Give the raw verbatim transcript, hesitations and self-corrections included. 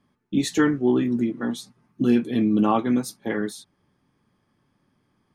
Eastern woolly lemurs live in monogamous pairs.